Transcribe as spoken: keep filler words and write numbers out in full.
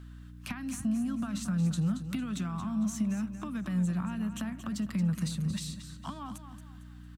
Kendisinin yıl başlangıcını bir Ocağı almasıyla o ve benzeri adetler Ocak ayına taşınmış. on altı